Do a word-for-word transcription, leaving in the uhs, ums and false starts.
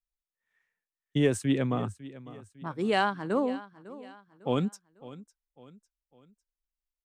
Hier ist wie immer. Maria, hallo. Und? Und? Und? Und?